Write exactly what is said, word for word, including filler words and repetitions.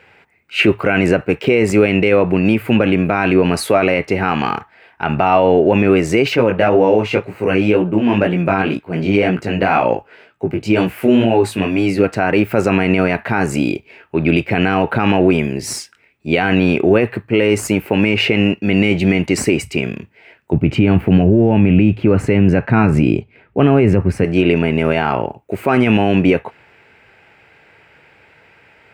Shukrani za pekee ziwaendee wabunifu mbalimbali wa masuala ya tehama ambao wamewezesha wadau wa OSHA kufurahia huduma mbalimbali kwa njia ya mtandao kupitia mfumo wa usimamizi wa taarifa za maeneo ya kazi ujulikanao kama W I M S, yani Workplace Information Management System. Kupitia mfumo huo, wamiliki wa sehemu za kazi wanaweza kusajili maeneo yao, kufanya maombi ya